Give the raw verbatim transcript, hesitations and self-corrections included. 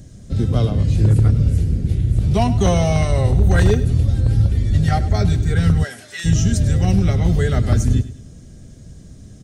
Pas là-bas, chez les familles. Donc, euh, vous voyez, il n'y a pas de terrain loin. Et juste devant nous, là-bas, vous voyez la basilique.